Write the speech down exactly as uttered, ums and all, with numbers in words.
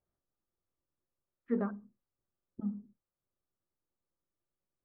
是的，嗯。